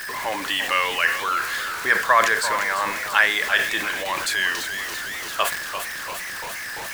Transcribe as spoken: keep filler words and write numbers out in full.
Home Depot, like we're, we have projects going on. I, I didn't want to